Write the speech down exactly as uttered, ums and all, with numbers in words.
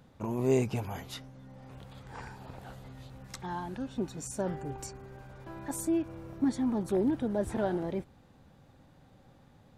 Ruveke manje. Ah, ndo chintu sabuti. Asi mashamba dzo inotobatsira vanhu vari